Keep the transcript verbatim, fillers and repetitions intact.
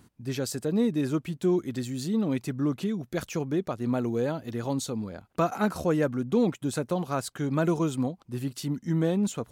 Déjà cette année, des hôpitaux et des usines ont été bloqués ou perturbés par des malwares et des ransomware. Pas incroyable donc de s'attendre à ce que malheureusement des victimes humaines soient